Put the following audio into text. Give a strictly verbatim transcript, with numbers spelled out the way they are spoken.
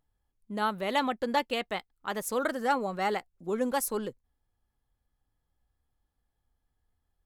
நான் வெல மட்டும் தான் கேப்பேன், அத சொல்றது தான் உன் வேல. ஒழுங்கா சொல்லு.